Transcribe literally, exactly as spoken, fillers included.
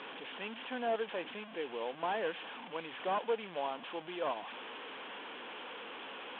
If things turn out as I think they will, Myers, when he's got what he wants, will be off.